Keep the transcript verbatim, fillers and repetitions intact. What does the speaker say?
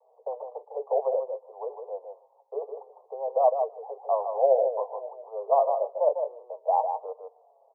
and we can take over that situation if we stand up and take our role for who we really are. Like I said, being ambassadors